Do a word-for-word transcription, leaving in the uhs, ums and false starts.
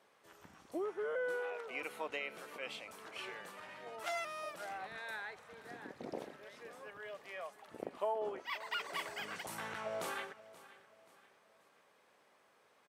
Woohoo! Beautiful day for fishing, for sure. Yeah, I see that. This is the real deal. Holy